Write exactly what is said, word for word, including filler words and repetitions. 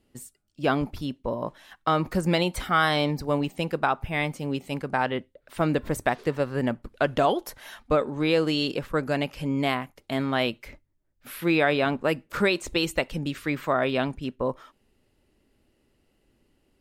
young people, um, because many times when we think about parenting, we think about it from the perspective of an adult, but really if we're going to connect and like free our young, like create space that can be free for our young people,